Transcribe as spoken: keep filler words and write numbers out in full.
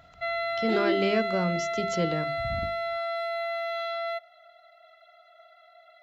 кино лего мстители